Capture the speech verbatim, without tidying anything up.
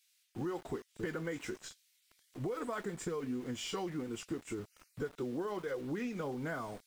real quick. Okay, the matrix. What if I can tell you and show you in the scripture that the world that we know now